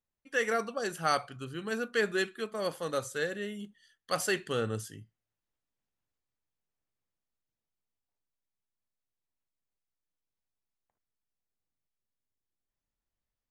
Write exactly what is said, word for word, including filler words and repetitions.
integrado mais rápido, viu? Mas eu perdoei porque eu tava fã da série e passei pano, assim.